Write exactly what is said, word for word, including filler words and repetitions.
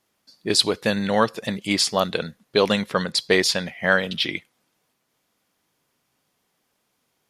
is within North and East London, building from its base in Haringey.